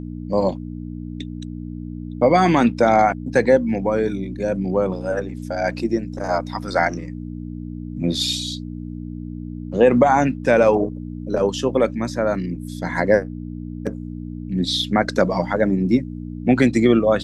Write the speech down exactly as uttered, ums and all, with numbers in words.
اه. فبقى ما انت انت جايب موبايل جايب موبايل غالي، فاكيد انت هتحافظ عليه. مش غير بقى انت لو لو شغلك مثلا في حاجات مش مكتب او حاجه من دي، ممكن تجيب اللي هو